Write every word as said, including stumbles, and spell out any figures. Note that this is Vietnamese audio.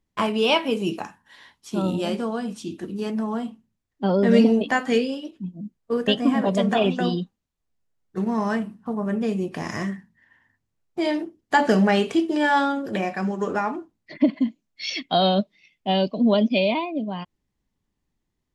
i vê ép hay gì cả, chỉ ấy Ừ, thôi, chỉ tự nhiên thôi. ừ Rồi nhưng mà mình mình, ta thấy, ừ, ừ ta mình thấy không hai có vợ chồng vấn ta đề cũng đâu. gì. Đúng rồi, không có vấn đề gì cả. Thế ta tưởng mày thích ờ, đẻ cả một đội bóng. ờ, ờ Cũng muốn thế ấy, nhưng mà